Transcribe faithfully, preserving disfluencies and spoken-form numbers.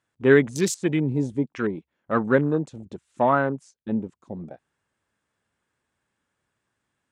there existed in his victory a remnant of defiance and of combat.